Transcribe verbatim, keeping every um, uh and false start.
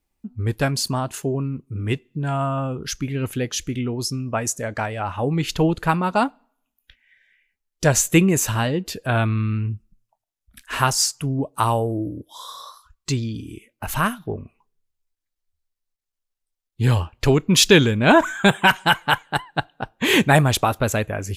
mit deinem Smartphone, mit einer Spiegelreflex, spiegellosen, weiß der Geier, hau mich tot Kamera. Das Ding ist halt, ähm, hast du auch die Erfahrung? Ja, Totenstille, ne? Nein, mal Spaß beiseite. Also